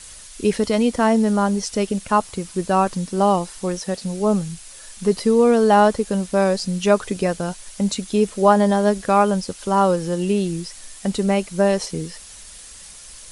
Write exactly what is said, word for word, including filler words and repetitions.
If at any time a man is taken captive with ardent love for a certain woman, the two are allowed to converse and joke together, and to give one another garlands of flowers or leaves, and to make verses.